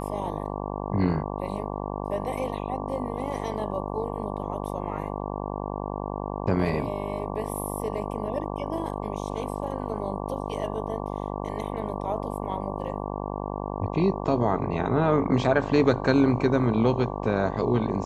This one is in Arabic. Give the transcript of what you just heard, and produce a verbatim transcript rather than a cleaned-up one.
فعلا. امم فاهم؟ فده إلى حد ما أنا بكون متعاطفة معاه. تمام. آه، بس لكن غير كده مش شايفة إن منطقي أبدا إن احنا نتعاطف مع مجرم. اكيد طبعا، يعني انا مش عارف ليه بتكلم كده من لغة آه، حقوق الانسان.